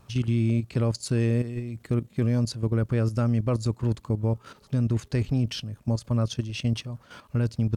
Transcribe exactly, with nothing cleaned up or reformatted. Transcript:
jeździli kierowcy kierujący w ogóle pojazdami bardzo krótko, bo ze względów technicznych most ponad sześćdziesięcioletni